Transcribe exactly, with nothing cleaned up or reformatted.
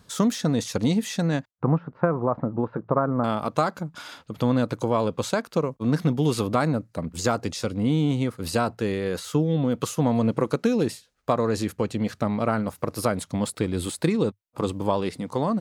Сумщини, з Чернігівщини, тому що це, власне, була секторальна атака, тобто вони атакували по сектору, у них не було завдання там взяти Чернігів, взяти Суми, по Сумам вони прокатились, пару разів потім їх там реально в партизанському стилі зустріли, розбивали їхні колони.